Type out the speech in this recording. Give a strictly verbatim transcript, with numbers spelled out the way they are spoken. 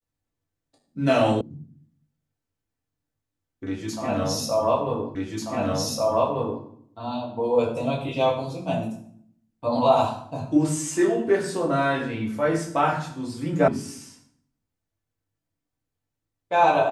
Não, acredito que Han não. Solo. Acredito que Han não. Solo. Ah, boa. Tenho aqui já alguns em mente. Vamos lá. O seu personagem faz parte dos Vingadores? Cara,